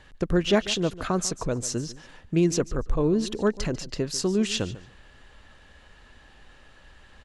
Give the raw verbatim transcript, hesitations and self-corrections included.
The projection of consequences means a proposed or tentative solution.